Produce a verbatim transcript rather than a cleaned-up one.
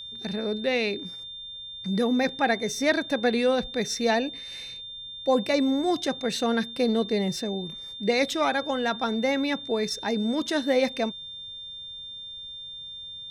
alrededor de, de un mes para que cierre este periodo especial, porque hay muchas personas que no tienen seguro. De hecho, ahora con la pandemia, pues hay muchas de ellas que han